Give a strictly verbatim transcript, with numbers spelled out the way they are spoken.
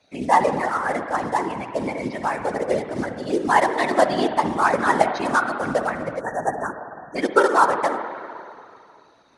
என்றால் என்ன ஆடு காய்ந்தால் எனக்கு என்ன என்று வாழ்பவர்களுக்கு மத்தியில் மரம் நடுவதையே தன் வாழ்நாள் லட்சியமாக கொண்டு வாழ்ந்து வருபவர் தான் திருப்பூர் மாவட்டம்